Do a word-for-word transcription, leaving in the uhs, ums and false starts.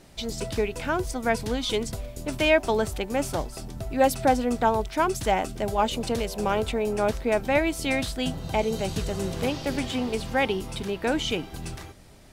Security Council resolutions if they are ballistic missiles. U S President Donald Trump said that Washington is monitoring North Korea very seriously, adding that he doesn't think the regime is ready to negotiate.